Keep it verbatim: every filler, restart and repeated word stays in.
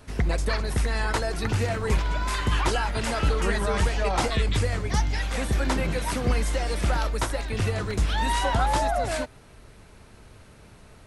Now don't it sound legendary? Liven up the resurrected, dead and buried. This for niggas who ain't satisfied with secondary. This for my sisters who